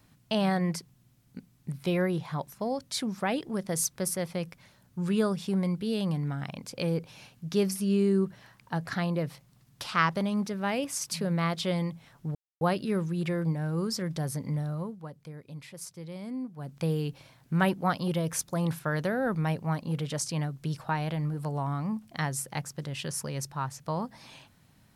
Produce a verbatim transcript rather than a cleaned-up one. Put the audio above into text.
and very helpful to write with a specific real human being in mind. It gives you a kind of cabining device to imagine what your reader knows or doesn't know, what they're interested in, what they might want you to explain further or might want you to just, you know, be quiet and move along as expeditiously as possible.